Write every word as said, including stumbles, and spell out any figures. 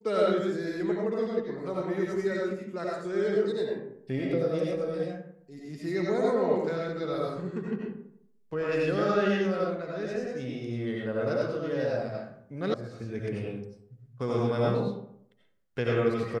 Entonces, yo me acuerdo que cuando estaba yo fui al Six Flags, ¿todavía lo tienen? Sí, todavía, todavía. ¿Y, y sigue bueno? ¿Usted enterado? Pues yo he ido algunas veces y la verdad todavía no lo sé de que juegos nuevos, pero los que